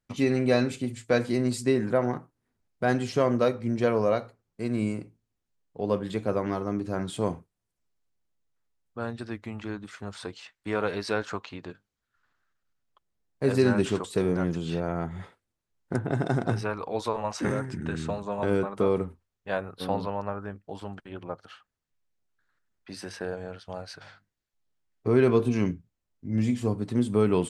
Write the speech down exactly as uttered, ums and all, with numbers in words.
Türkiye'nin gelmiş geçmiş belki en iyisi değildir ama bence şu anda güncel olarak en iyi olabilecek adamlardan bir tanesi o. Bence de günceli düşünürsek. Bir ara Ezel çok iyiydi. Ezel'i de Ezel'i çok çok sevemiyoruz dinlerdik. ya. Ezel o zaman severdik de son Evet, zamanlarda, doğru. yani son Doğru. zamanlarda değil, uzun bir yıllardır biz de sevemiyoruz maalesef. Öyle Batucuğum. Müzik sohbetimiz böyle olsun.